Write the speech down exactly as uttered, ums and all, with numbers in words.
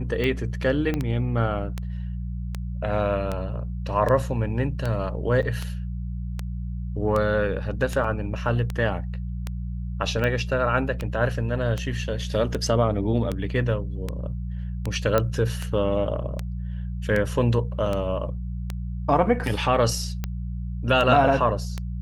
انت ايه تتكلم، يا اما آه تعرفهم ان انت واقف وهتدافع عن المحل بتاعك عشان اجي اشتغل عندك. انت عارف ان انا شيف، ش- اشتغلت بسبع نجوم قبل كده و... واشتغلت في آه في فندق آه ارامكس. الحرس. لا لا لا لا، الحرس.